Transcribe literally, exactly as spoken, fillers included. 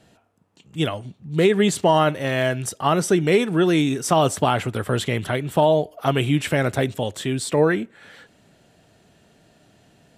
you know, made Respawn and honestly made really solid splash with their first game, Titanfall. I'm a huge fan of Titanfall two's story.